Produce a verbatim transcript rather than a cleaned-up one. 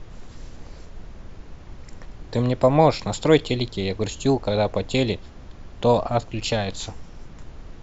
Ты мне поможешь настрой телеке? Я грустил, когда по теле то отключается.